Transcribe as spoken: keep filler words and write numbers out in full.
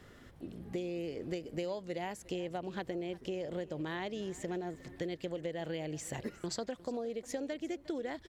de, de, de obras que vamos a tener que retomar y se van a tener que volver a realizar. Nosotros como Dirección de Arquitectura